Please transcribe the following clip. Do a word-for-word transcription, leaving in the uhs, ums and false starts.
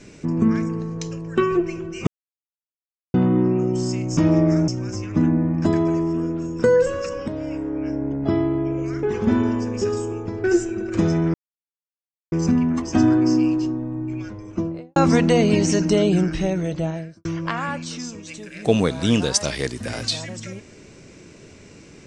Mas é importante entender não se baseando, acaba levando a pessoa a um erro, né? Vamos lá, aprofundando nesse assunto, assunto para você isso aqui para você ficar consciente e maduro. Every day is a day in paradise. Como é linda esta realidade.